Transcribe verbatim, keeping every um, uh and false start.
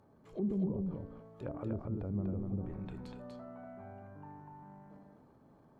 und um Gott, der alle miteinander verbindet.